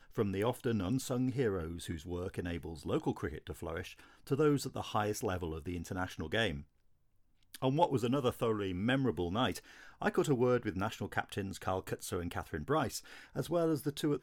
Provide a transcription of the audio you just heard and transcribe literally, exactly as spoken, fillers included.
From the often unsung heroes whose work enables local cricket to flourish, to those at the highest level of the international game. On what was another thoroughly memorable night, I caught a word with national captains Kyle Coetzer and Catherine Bryce, as well as the two at